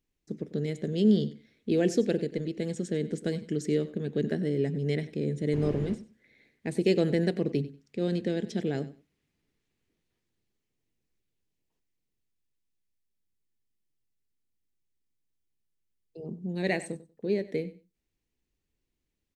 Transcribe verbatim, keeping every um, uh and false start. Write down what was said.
oportunidades también y igual súper que te invitan a esos eventos tan exclusivos que me cuentas de las mineras que deben ser enormes. Así que contenta por ti. Qué bonito haber charlado. Un abrazo, cuídate.